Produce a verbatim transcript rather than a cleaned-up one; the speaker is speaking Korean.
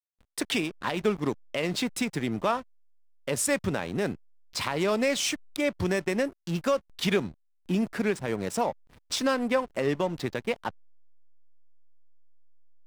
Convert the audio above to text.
특히 아이돌 그룹 엔시티 드림과 에스에프나인은 자연에 쉽게 분해되는 이것 기름, 잉크를 사용해서 친환경 앨범 제작에 앞